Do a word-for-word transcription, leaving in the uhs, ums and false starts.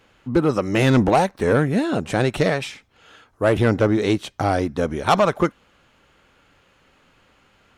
bit of the Man in Black there. Yeah, Johnny Cash, right here on W H I W. How about a quick